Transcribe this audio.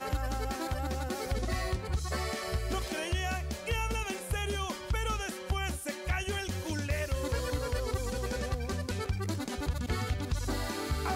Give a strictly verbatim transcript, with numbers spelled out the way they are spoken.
No creía que hablaba en serio, pero después se cayó el culero.